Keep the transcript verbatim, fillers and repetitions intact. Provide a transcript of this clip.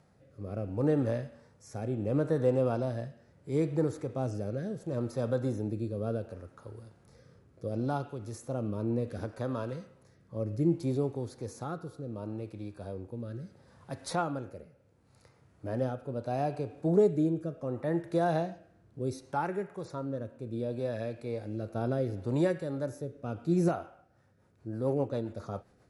हमारा मुनिम है, सारी नेमतें देने वाला है, एक दिन उसके पास जाना है, उसने हमसे अबदी ज़िंदगी का वादा कर रखा हुआ है। तो अल्लाह को जिस तरह मानने का हक़ है माने, और जिन चीज़ों को उसके साथ उसने मानने के लिए कहा है उनको माने, अच्छा अमल करें। मैंने आपको बताया कि पूरे दीन का कंटेंट क्या है, वो इस टारगेट को सामने रख के दिया गया है कि अल्लाह ताला इस दुनिया के अंदर से पाकीज़ा लोगों का इंतखाब